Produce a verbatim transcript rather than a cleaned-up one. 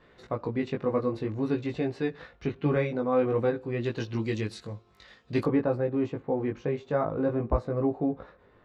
kobiecie prowadzącej wózek dziecięcy, przy której na małym rowerku jedzie też drugie dziecko. Gdy kobieta znajduje się w połowie przejścia, lewym pasem ruchu